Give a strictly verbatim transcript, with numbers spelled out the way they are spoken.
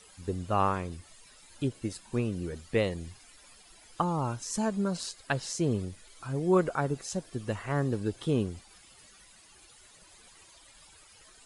been thine, if this queen you had been. Ah, sad must I sing, I would I'd accepted the hand of the king.